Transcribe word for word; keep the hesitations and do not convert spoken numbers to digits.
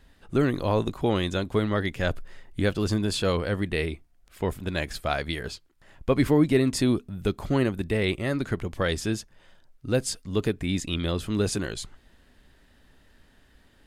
learning all of the coins on CoinMarketCap, you have to listen to this show every day for the next five years. But before we get into the coin of the day and the crypto prices, let's look at these emails from listeners.